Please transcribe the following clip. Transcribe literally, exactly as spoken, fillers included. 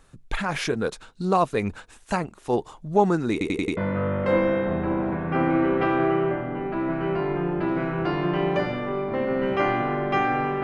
passionate, loving, thankful, womanly.